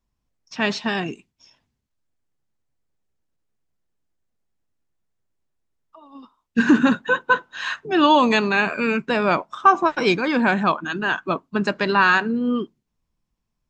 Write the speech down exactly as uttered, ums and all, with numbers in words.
ใช่ใช่โอ้ไม่รู้เหมือนกันนะเออแต่แบบข้าวซอยเอกก็อยู่แถวๆนั้นอ่ะแบบมันจะเป็นร้าน